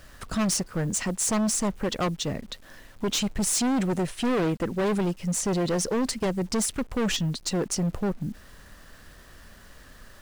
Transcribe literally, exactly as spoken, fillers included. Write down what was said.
consequence had some separate object, which he pursued with a fury that Waverley considered as altogether disproportioned to its importance.